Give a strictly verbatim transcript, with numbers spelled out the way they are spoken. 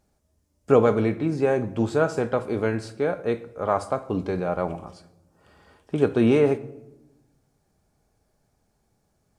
Probabilities या एक दूसरा सेट ऑफ इवेंट्स का एक रास्ता खुलते जा रहा है वहाँ से। ठीक है, तो ये है